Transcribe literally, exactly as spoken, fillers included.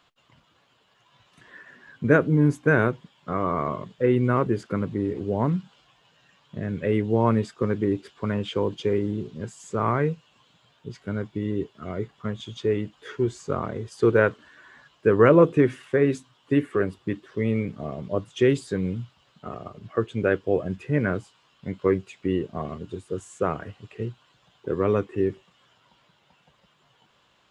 That means that uh, A naught is going to be one, and A one is going to be exponential J psi. It's going to be uh, exponential J two psi, so that the relative phase difference between um, adjacent uh, Hertzian dipole antennas is going to be uh, just a psi, okay? The relative